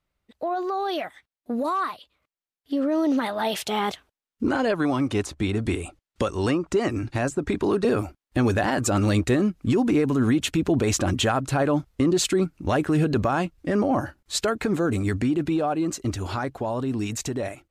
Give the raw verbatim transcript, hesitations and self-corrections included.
or a lawyer. Why? You ruined my life, Dad. Not everyone gets B two B, but LinkedIn has the people who do. And with ads on LinkedIn, you'll be able to reach people based on job title, industry, likelihood to buy, and more. Start converting your B two B audience into high-quality leads today.